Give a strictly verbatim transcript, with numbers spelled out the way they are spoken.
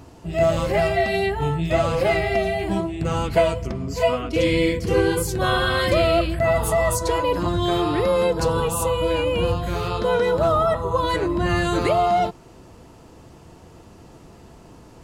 Nagatus mighty princes journeyed home rejoicing. The reward one will be.